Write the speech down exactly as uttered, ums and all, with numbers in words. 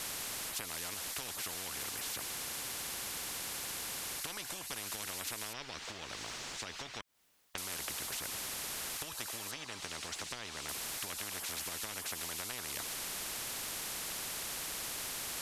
sen ajan talk show-ohjelmissa. Tommy Cooperin kohdalla sana lavakuolema sai koko merkityksen. Huhtikuun viidentenätoista päivänä tuhatyhdeksänsataakahdeksankymmentäneljä